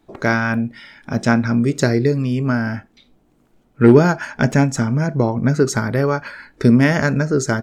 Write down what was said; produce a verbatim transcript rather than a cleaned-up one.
การอาจารย์ทำวิจัยเรื่องนี้มาหรือว่าอาจารย์สามารถบอกนักศึกษาได้ว่าถึงแม้นักศึกษา